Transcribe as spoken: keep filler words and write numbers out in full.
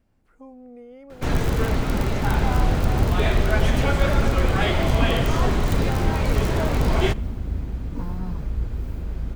พรุ่งนี้มัน